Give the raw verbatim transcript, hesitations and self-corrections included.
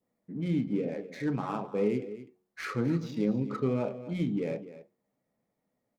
异野芝麻为唇形科异野